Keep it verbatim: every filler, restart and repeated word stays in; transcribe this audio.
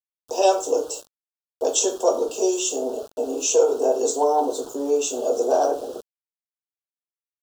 pamphlet that took publication, and he showed that Islam was a creation of the Vatican.